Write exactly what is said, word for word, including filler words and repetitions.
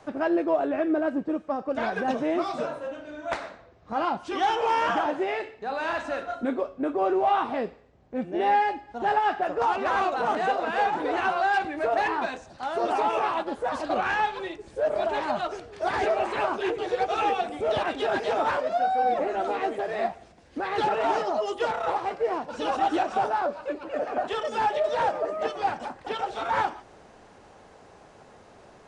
تغلقوا العمه لازم تلفها كلها. جاهزين؟ خلاص يلا جاهزين؟ يلا ياسر نقول نقول واحد اثنين ثلاثة قول. يلا يلا يا ابني يلا يا ابني ما تلبس بسرعة بسرعة يا ابني ما تخلص. هنا مع سريع مع سريع جر واحد فيها يا سلام. جر جر جر جر بسرعة.